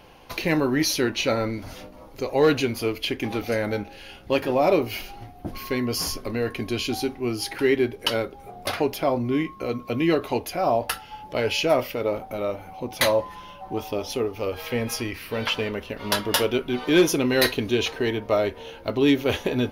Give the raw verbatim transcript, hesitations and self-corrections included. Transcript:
camera research on the origins of chicken divan, and like a lot of famous American dishes, it was created at a hotel, New, a New York hotel, by a chef at a at a hotel with a sort of a fancy French name I can't remember, but it, it is an American dish created by, I believe, an